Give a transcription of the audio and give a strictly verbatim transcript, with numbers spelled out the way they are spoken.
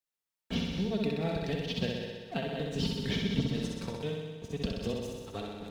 Schnurgerade Rennstrecken eignen sich für Geschwindigkeitsrekorde, sind ansonsten aber